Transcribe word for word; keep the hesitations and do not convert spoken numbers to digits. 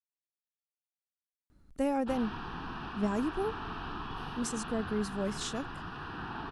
They are then valuable? Missus Gregory's voice shook.